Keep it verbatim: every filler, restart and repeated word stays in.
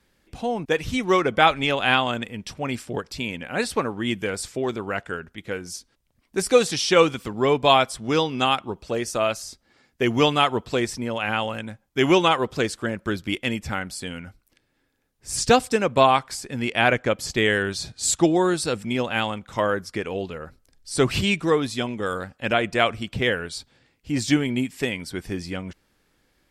poem that he wrote about Neil Allen in twenty fourteen. And I just want to read this for the record because this goes to show that the robots will not replace us. They will not replace Neil Allen. They will not replace Grant Brisbee anytime soon. Stuffed in a box in the attic upstairs, scores of Neil Allen cards get older. So he grows younger, and I doubt he cares. He's doing neat things with his young...